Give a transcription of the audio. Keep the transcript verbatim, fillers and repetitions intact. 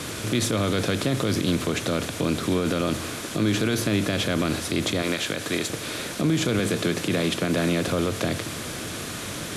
Visszahallgathatják az infostart pont hu oldalon. A műsor összeállításában Szécsi Ágnes vett részt. A műsorvezetőt Király István Dánielt hallották.